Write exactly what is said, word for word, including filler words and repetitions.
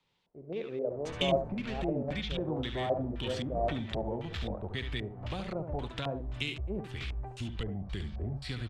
Inscríbete en doble u doble u doble u punto cine punto gov punto gt barra portal E F, Superintendencia de